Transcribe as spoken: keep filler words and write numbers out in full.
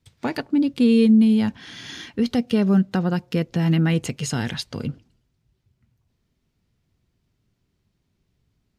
paikat meni kiinni ja yhtäkkiä ei voinut tavata ketään, niin mä itsekin sairastuin.